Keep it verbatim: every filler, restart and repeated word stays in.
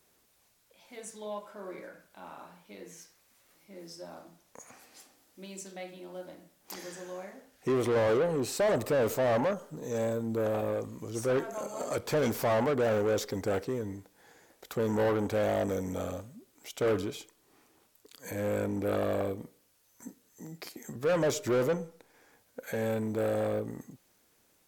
his law career, uh, his his um, means of making a living. He was a lawyer? He was a lawyer. He was son of a tenant farmer, and uh, was a very a, a tenant farmer down in West Kentucky, and between Morgantown and uh, Sturgis, and uh, very much driven, and uh,